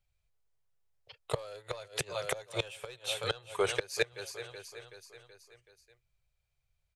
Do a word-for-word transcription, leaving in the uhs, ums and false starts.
Qual, qual é que tinha, qual é que tinhas feito mesmo? Que eu esqueci, esqueci, esqueci, esqueci, esqueci, esqueci.